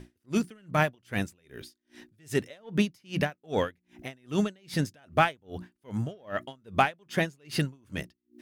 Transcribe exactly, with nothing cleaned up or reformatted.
Lutheran Bible Translators. Visit L B T dot org and illuminations dot bible for more on the Bible translation movement.